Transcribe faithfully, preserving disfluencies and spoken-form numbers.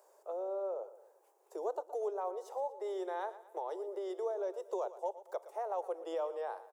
เออถือว่าตระกูลเรานี่โชคดีนะหมอยินดีด้วยเลยที่ตรวจพบกับแค่เราคนเดียวเนี่ย